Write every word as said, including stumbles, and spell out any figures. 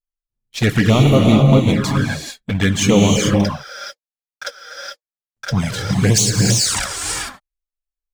She had forgotten about the equipment and didn't show up. Wait, this, this.